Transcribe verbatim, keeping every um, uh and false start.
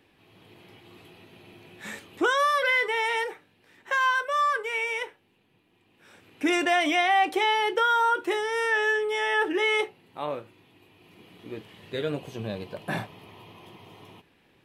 부르는 하모니 그대에게도 들리리. 아우 이거 내려놓고 좀 해야겠다.